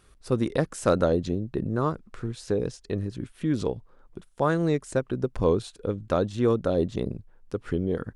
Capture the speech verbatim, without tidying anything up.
So the exiled Daijin did not persist in his refusal, but finally accepted the post of Dajio Daijin, the premier.